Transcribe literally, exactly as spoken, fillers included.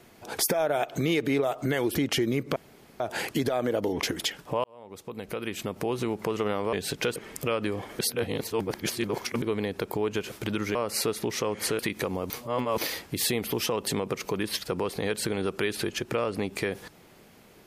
Stara nije bila neustiči Nipa i Damira Bulčevića. Hvala vam, gospodine Kadrić, na pozivu. Pozdravljam vas. Se često radio Strehinec obatišci do Štrbigovine također pridružujem vas sve slušalce stikama i svim slušalcima Brčkog distrikta Bosne i Hercegovine za predstojeće praznike.